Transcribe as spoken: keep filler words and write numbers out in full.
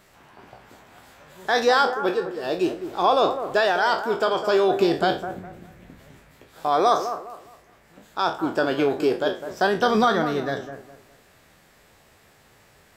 Egi át, vagy Egi, hallod? Dejan, átküldtem azt a jó képet. Hallasz? Átküldtem egy jó képet. Szerintem az nagyon édes.